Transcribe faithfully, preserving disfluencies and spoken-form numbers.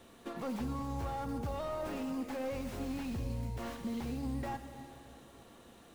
For you I'm going crazy, Melinda.